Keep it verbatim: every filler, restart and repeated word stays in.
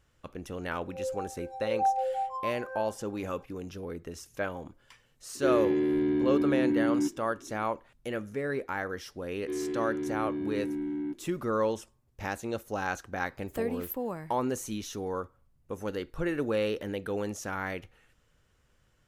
up until now. We just want to say thanks, and also we hope you enjoyed this film. So, Blow the Man Down starts out in a very Irish way. It starts out with two girls passing a flask back and forth thirty-four on the seashore before they put it away and they go inside.